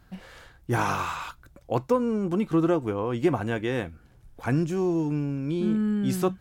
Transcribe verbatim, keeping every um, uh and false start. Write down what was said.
야, 어떤 분이 그러더라고요. 이게 만약에 관중이 음. 있었